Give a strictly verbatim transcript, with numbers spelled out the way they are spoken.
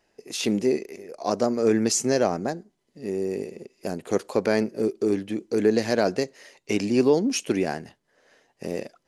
Şimdi adam ölmesine rağmen e, yani Kurt Cobain ö- öldü öleli herhalde elli yıl olmuştur yani. E,